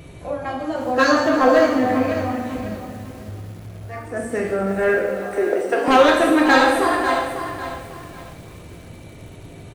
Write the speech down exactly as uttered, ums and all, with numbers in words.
ওড়নাগুলো কালারটা ভালো লাগছে দেখতেছে গঙ্গার এটা ভালো লাগছে না কালার